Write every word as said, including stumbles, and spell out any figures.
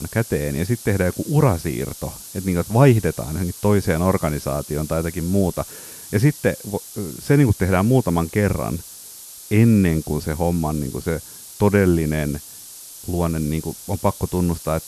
käteen ja sitten tehdään joku urasiirto, että, niin, että vaihdetaan johonkin toiseen organisaatioon tai jotakin muuta. Ja sitten se niin kuin tehdään muutaman kerran ennen kuin se homman niin kuin se todellinen luonne niin kuin on pakko tunnustaa, että